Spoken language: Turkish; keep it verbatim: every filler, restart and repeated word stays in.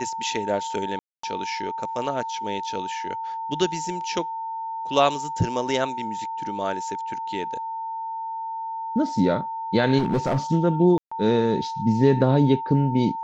bir şeyler söylemeye çalışıyor, kafanı açmaya çalışıyor. Bu da bizim çok kulağımızı tırmalayan bir müzik türü maalesef Türkiye'de. Nasıl ya? Yani mesela aslında bu e, işte bize daha yakın bir